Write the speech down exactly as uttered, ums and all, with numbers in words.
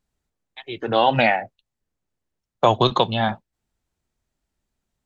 Thì tôi đố ông nè, câu cuối cùng nha.